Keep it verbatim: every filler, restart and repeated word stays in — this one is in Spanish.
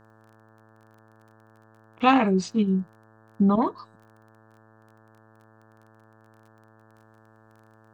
Claro, sí. ¿No?